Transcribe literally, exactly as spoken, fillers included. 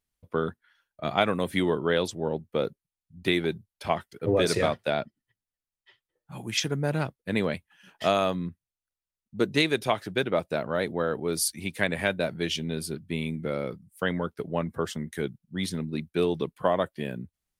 Uh, I don't know if you were at Rails World, but David talked a was, bit yeah. about that. Oh, we should have met up. Anyway, um, but David talked a bit about that, right? Where it was, he kind of had that vision as it being the framework that one person could reasonably build a product in.